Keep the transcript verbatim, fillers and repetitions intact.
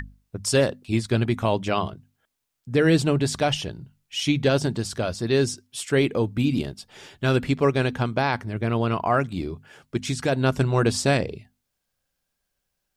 That's it. He's going to be called John. There is no discussion. She doesn't discuss. It is straight obedience. Now, the people are going to come back and they're going to want to argue, but she's got nothing more to say.